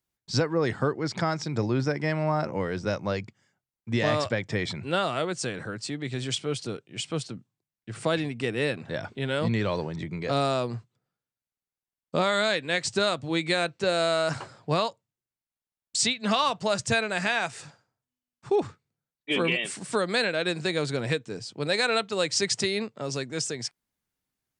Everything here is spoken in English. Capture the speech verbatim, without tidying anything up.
Does that really hurt Wisconsin to lose that game a lot, or is that like the well, expectation? No, I would say it hurts you because you're supposed to. You're supposed to. You're fighting to get in. Yeah, you know, you need all the wins you can get. Um. All right, next up we got uh, well, Seton Hall plus ten and a half. Whew. Good for, game. for a minute, I didn't think I was going to hit this. When they got it up to like sixteen, I was like, this thing's